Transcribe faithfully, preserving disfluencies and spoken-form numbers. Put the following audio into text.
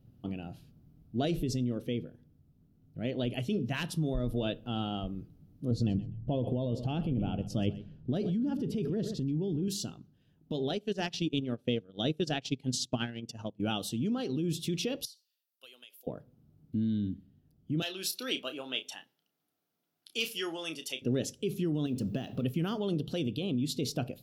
long enough, life is in your favor, right? Like, I think that's more of what, um, what's the name? Paulo Coelho is talking about. It's like, like, you have to take risks and you will lose some, but life is actually in your favor. Life is actually conspiring to help you out. So you might lose two chips, but you'll make four. Mm. You might lose three, but you'll make ten. If you're willing to take the risk, if you're willing to bet. But if you're not willing to play the game, you stay stuck at